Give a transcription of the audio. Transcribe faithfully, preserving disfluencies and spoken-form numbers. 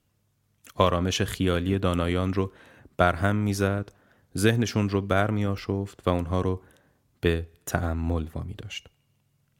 آرامش خیالی دانایان رو برهم میزد، ذهنشون رو برمی آشفت و اونها رو به تأمل وامی داشت.